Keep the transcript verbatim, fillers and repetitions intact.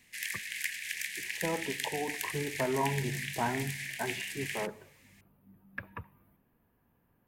He felt the cold creep along his spine and shivered.